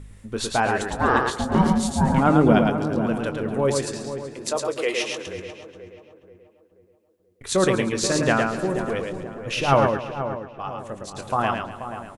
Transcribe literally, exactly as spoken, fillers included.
bespatters his words, armed weapons, and lift up their voices in supplication to him, exhorting him to send down forthwith a shower from his defilement.